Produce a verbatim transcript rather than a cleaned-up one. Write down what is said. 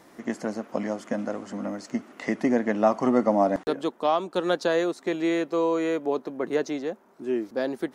किस तरह से पॉली हाउस के अंदर वो शिमला मिर्च की खेती करके लाखों रुपए कमा रहे हैं। जब जो काम करना चाहे उसके लिए तो ये बहुत बढ़िया चीज है जी। बेनिफिट